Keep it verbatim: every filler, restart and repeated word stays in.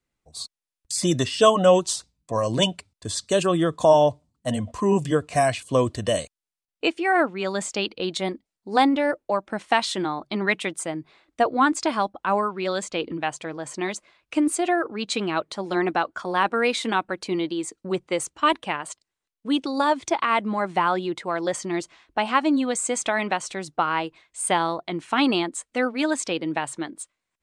See the show notes for a link to schedule your call and improve your cash flow today. If you're a real estate agent, lender, or professional in Richardson that wants to help our real estate investor listeners, consider reaching out to learn about collaboration opportunities with this podcast. We'd love to add more value to our listeners by having you assist our investors buy, sell, and finance their real estate investments.